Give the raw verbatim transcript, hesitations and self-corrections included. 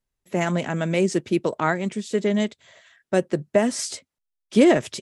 family. I'm amazed that people are interested in it. But the best gift